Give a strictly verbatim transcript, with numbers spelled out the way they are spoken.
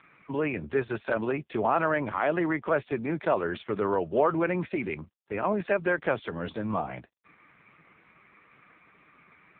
assembly and disassembly to honoring highly requested new colors for their award-winning seating, they always have their customers in mind.